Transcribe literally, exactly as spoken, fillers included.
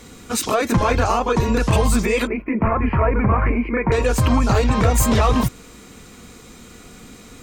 Das Breite bei der Arbeit in der Pause, während ich den Party schreibe, mache ich mehr Geld als du in einem ganzen Jahr. Du